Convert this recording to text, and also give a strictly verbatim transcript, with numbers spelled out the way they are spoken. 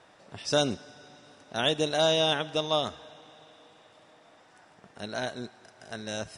أحسنت. أعد الآية يا عبد الله. الآية